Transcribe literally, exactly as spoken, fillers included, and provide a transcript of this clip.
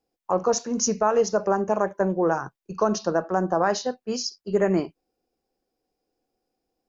El cos principal és de planta rectangular i consta de planta baixa, pis i graner.